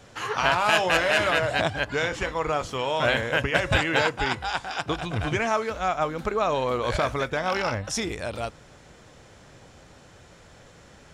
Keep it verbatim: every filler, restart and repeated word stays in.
Ah, bueno. Yo decía con razón. Eh, V I P, V I P. ¿Tú, tú, tú tienes avión, avión privado? O sea, ¿fletean aviones? Sí, al rato.